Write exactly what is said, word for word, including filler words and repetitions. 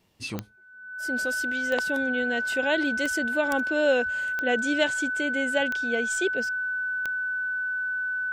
C'est une sensibilisation au milieu naturel. L'idée, c'est de voir un peu la diversité des algues qu'il y a ici, parce que